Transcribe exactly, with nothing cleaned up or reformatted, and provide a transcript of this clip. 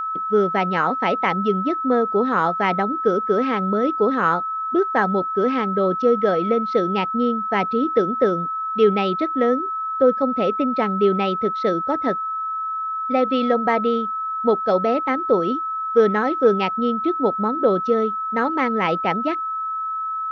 vừa và nhỏ phải tạm dừng giấc mơ của họ và đóng cửa cửa hàng mới của họ, bước vào một cửa hàng đồ chơi gợi lên sự ngạc nhiên và trí tưởng tượng. Điều này rất lớn, tôi không thể tin rằng điều này thực sự có thật. Levi Lombardi, một cậu bé tám tuổi, vừa nói vừa ngạc nhiên trước một món đồ chơi, nó mang lại cảm giác